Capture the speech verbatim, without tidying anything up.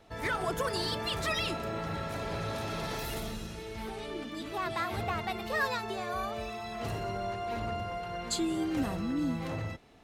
让我助你一臂之力。你可要把我打扮得漂亮点哦。知音难觅。